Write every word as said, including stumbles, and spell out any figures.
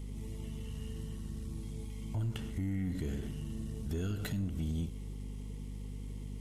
und Hügel wirken wie